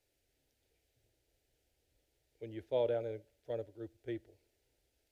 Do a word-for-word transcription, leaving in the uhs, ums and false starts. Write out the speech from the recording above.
when you fall down in front of a group of people.